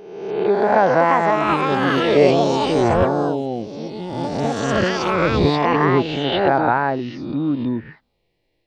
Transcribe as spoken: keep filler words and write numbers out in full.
Trabalho, tudo.